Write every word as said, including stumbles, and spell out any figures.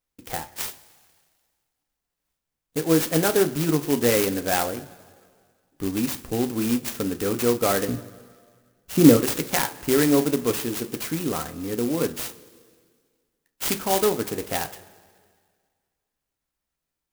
cat. It was another beautiful day in the valley. Boulise pulled weeds from the dojo garden. She noticed a cat peering over the bushes of the tree line near the woods. She called over to the cat.